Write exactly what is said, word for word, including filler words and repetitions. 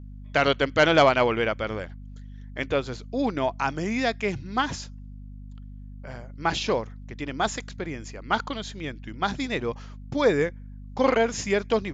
tarde o temprano la van a volver a perder. Entonces, uno, a medida que es más eh, mayor, que tiene más experiencia, más conocimiento y más dinero, puede correr ciertos niveles